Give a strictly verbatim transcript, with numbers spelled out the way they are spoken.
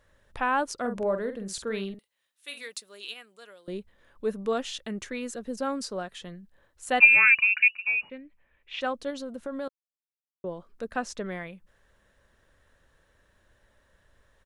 Paths are bordered and screened, figuratively and literally, with bush and trees of his own selection, set shelters of the familiar, the customary.